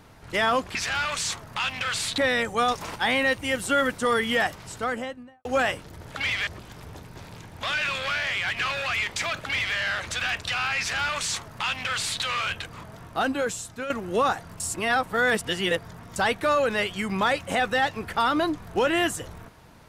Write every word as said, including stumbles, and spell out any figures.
Yeah, okay. His house, under... Okay, well, I ain't at the observatory yet. Start heading that way. Me there. By the way, I know why you took me there, to that guy's house. Understood. Understood what? Yeah, first, does he a psycho and that you might have that in common? What is it?